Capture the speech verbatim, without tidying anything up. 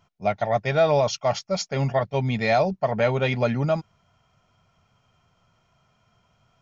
La carretera de les costes té un retomb ideal per veure-hi la lluna.